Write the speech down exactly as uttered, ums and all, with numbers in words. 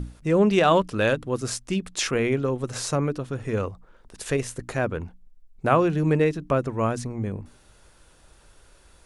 The only outlet was a steep trail over the summit of a hill that faced the cabin, now illuminated by the rising moon.